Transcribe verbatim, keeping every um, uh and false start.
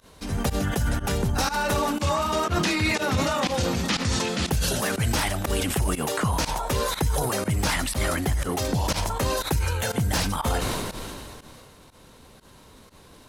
I don't wanna be alone. Oh, every night I'm waiting for your call. Oh, every night I'm staring at the wall. Every night my heart.